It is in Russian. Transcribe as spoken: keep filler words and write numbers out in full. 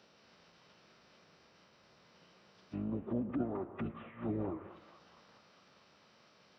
Ну куда ты, черт?